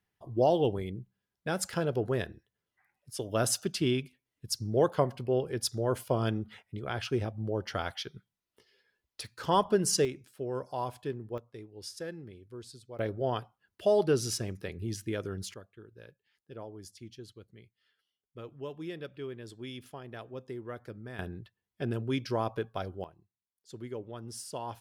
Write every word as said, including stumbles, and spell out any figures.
wallowing, that's kind of a win. It's less fatigue, it's more comfortable, it's more fun, and you actually have more traction. To compensate for often what they will send me versus what I want, Paul does the same thing. He's the other instructor that, that always teaches with me. But what we end up doing is we find out what they recommend, and then we drop it by one. So we go one soft